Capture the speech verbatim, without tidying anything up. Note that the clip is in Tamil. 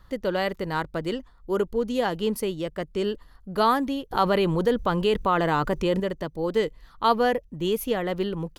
ஆயிரத்து தொள்ளாயிரத்து நாற்பதில் ஒரு புதிய அகிம்சை இயக்கத்தில் காந்தி அவரை முதல் பங்கேற்பாளராகத் தேர்ந்தெடுத்தபோது அவர் தேசிய அளவில் முக்கிய.